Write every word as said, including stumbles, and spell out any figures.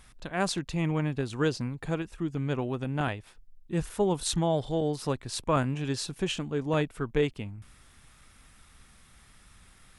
To ascertain when it has risen, cut it through the middle with a knife. If full of small holes like a sponge, it is sufficiently light for baking.